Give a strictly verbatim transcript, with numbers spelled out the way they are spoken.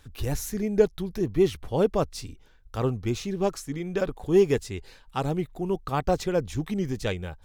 Gas cylinder তুলতে বেশ ভয় পাচ্ছি কারণ বেশিরভাগ সিলিণ্ডার ক্ষয়ে গেছে আর আমি কোনও কাটাছেঁড়ার ঝুঁকি নিতে চাই না।